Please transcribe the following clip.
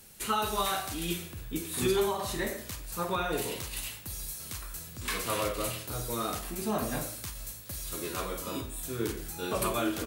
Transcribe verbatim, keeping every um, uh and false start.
사과, 입, 입술. 사과 확실해? 사과야 이거. 이거 사과일까? 사과. 풍선 아니야? 저기 사과일까? 입술. 너 사과를